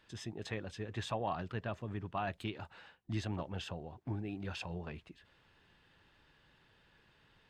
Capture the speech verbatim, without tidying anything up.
til sind, jeg taler til, at det sover aldrig, derfor vil du bare agere, ligesom når man sover, uden egentlig at sove rigtigt.